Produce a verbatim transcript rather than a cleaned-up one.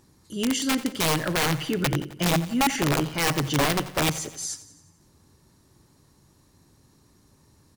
usually begin around puberty and usually have a genetic basis.